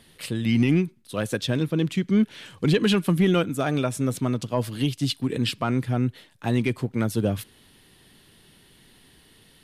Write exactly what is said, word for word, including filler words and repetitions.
Cleaning, so heißt der Channel von dem Typen. Und ich habe mir schon von vielen Leuten sagen lassen, dass man darauf richtig gut entspannen kann. Einige gucken das sogar